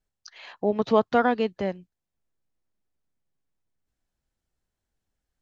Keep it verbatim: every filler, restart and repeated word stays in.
ومتوترة جدا.